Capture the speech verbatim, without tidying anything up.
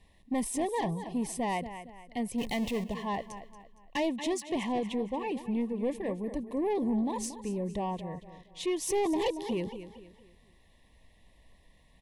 "Messala," he said, as he entered the hut, "I have just beheld your wife near the river with a girl who must be your daughter. She is so like you."